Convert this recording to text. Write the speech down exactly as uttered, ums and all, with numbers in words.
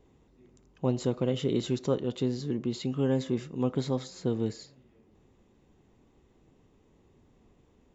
once your connection is restored your traces will be synchronised with Microsoft's servers